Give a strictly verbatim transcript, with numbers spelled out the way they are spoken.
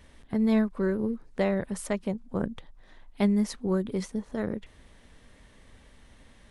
And there grew there a second wood, and this wood is the third.